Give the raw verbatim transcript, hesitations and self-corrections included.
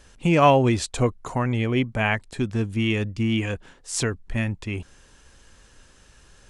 He always took Cornelia back to the Via dei Serpenti.